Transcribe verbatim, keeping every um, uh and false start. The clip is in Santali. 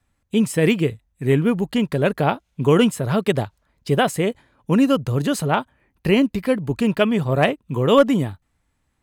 ᱤᱧ ᱥᱟᱹᱨᱤᱜᱮ ᱨᱮᱞᱣᱮ ᱵᱩᱠᱤᱝ ᱠᱞᱟᱨᱠᱟᱜ ᱜᱚᱲᱚᱧ ᱥᱟᱨᱦᱟᱣ ᱠᱮᱫᱟ ᱪᱮᱫᱟᱜ ᱥᱮ ᱩᱱᱤ ᱫᱚ ᱫᱷᱳᱨᱡᱳ ᱥᱟᱞᱟᱜ ᱴᱨᱮᱱ ᱴᱤᱠᱤᱴ ᱵᱩᱠᱤᱝ ᱠᱟᱹᱢᱤ ᱦᱚᱨᱟᱭ ᱜᱚᱲᱚ ᱟᱹᱫᱤᱧᱟ ᱾